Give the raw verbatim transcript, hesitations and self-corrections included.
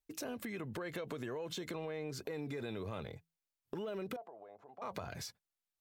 It's time for you to break up with your old chicken wings and get a new honey. Lemon pepper wing from Popeyes.